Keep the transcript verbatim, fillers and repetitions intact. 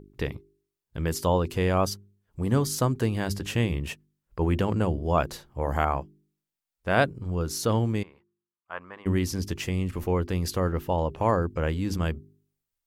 Amidst all the chaos, we know something has to change, but we don't know what or how. That was so me. I had many reasons to change before things started to fall apart, but I used my